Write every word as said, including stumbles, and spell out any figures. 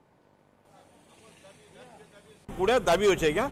गुड़िया दाबी अच्छे क्या